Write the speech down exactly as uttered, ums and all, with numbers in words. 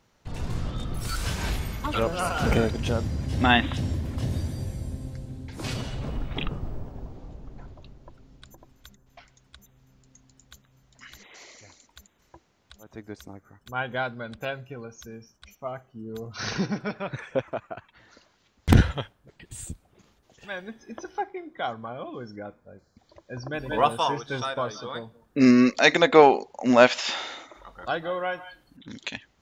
Drops. Okay, good job. Nice. I take the sniper. My god, man, ten kill assist. Fuck you. Man, it's, it's a fucking karma. I always got like as many assists as possible. Mm, I'm gonna go on left. Okay. I go right. Okay.